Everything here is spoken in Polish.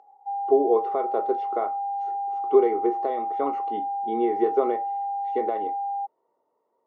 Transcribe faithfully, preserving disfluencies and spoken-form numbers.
półotwarta teczka, z której wystają książki i niezjedzone śniadanie.